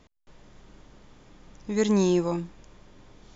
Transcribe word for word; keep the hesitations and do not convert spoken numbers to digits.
верни его